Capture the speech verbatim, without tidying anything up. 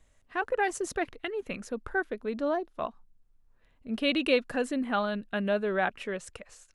How could I suspect anything so perfectly delightful? And Katy gave Cousin Helen another rapturous kiss.